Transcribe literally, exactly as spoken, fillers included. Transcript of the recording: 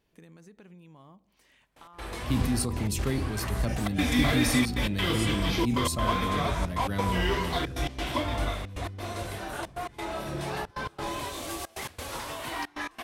Keep these looking straight was to cut them into two pieces and then glue them on either side of the rib when I ground them.